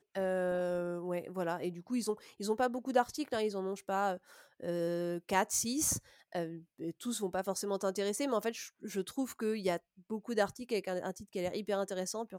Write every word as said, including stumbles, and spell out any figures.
Heu, ouais, voilà et du coup, ils ont ils ont pas beaucoup d'articles, hein, ils en ont, je sais pas, heu, quatre six, heu, et tous vont pas forcément t'intéresser, mais en fait, je je trouve qu'il y a beaucoup d'articles avec un un titre qui a l'air hyper intéressant, puis